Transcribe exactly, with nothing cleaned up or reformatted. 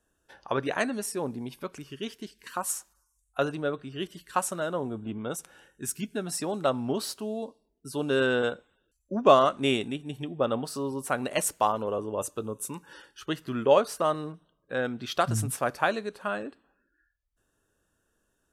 Aber die eine Mission, die mich wirklich richtig krass, also die mir wirklich richtig krass in Erinnerung geblieben ist, es gibt eine Mission, da musst du so eine U-Bahn, nee, nicht, nicht eine U-Bahn, da musst du sozusagen eine S-Bahn oder sowas benutzen. Sprich, du läufst dann, ähm, die Stadt mhm. ist in zwei Teile geteilt.